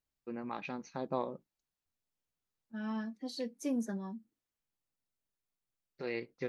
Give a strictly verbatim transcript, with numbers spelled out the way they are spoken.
就能马上猜到了。啊，它是镜子吗？对，就